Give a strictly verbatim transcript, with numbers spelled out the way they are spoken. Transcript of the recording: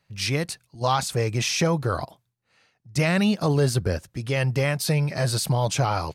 Jit Las Vegas showgirl. Danny Elizabeth began dancing as a small child.